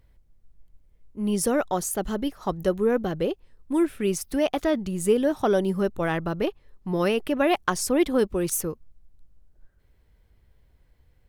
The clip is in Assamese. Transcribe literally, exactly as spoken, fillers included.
নিজৰ অস্বাভাৱিক শব্দবোৰৰ বাবে মোৰ ফ্ৰিজটোৱে এটা ডি জে লৈ সলনি হৈ পৰাৰ বাবে মই একেবাৰে আচৰিত হৈ পৰিছোঁ!